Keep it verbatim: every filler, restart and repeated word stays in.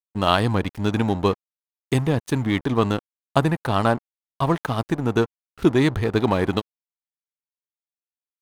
നായ മരിക്കുന്നതിന് മുമ്പ് എന്റെ അച്ഛൻ വീട്ടിൽ വന്ന് അതിനെ കാണാൻ അവൾ കാത്തിരുന്നത് ഹൃദയഭേദകമായിരുന്നു.